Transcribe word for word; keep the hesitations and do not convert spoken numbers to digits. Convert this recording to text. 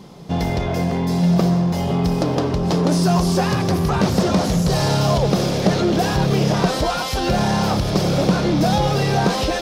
So sacrifice yourself and let me have what's left. I know that I can